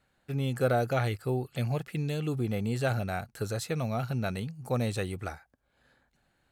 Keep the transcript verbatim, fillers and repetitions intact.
सोरनि गोरा गाहायखौ लेंहरफिननो लुबैनायनि जाहोना थोजासे नङा होन्नानै गनायजायोब्ला